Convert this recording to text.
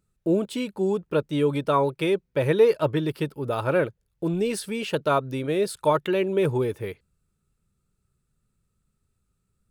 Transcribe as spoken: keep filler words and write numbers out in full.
ऊँची कूद प्रतियोगिताओं के पहले अभिलिखित उदाहरण उन्नीसवीं शताब्दी में स्कॉटलैंड में हुए थे।